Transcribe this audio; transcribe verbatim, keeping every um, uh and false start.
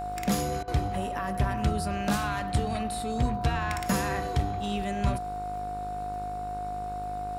Hey, I got news, I'm not doing too bad, even though